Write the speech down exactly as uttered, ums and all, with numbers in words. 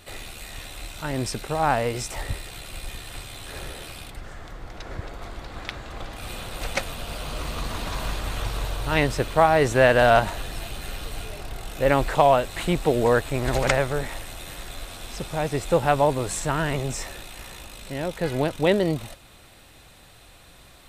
I am surprised I am surprised that uh, they don't call it people working or whatever. Surprised they still have all those signs, you know, because w- women